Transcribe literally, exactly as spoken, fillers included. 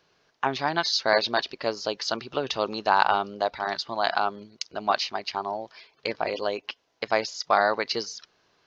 I'm trying not to swear as much because, like, some people have told me that um their parents won't let um them watch my channel if I like if I swear, which is